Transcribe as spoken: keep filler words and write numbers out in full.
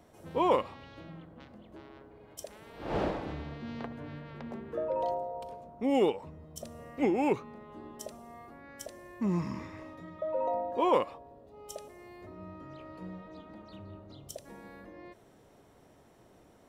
Oh. Oh. Oh. Hmm. Oh.